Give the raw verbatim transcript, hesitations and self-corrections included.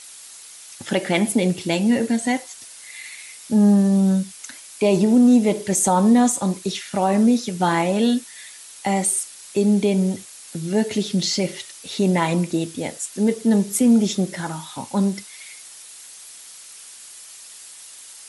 Frequenzen in Klänge übersetzt. Der Juni wird besonders und ich freue mich, weil es in den wirklichen Shift hineingeht jetzt mit einem ziemlichen Karacho. Und